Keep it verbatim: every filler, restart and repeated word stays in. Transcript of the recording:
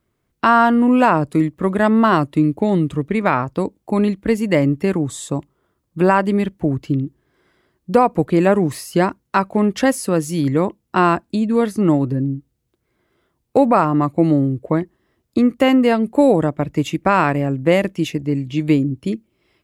ha annullato il programmato incontro privato con il presidente russo, Vladimir Putin, dopo che la Russia ha concesso asilo a Edward Snowden. Obama, comunque, intende ancora partecipare al vertice del G venti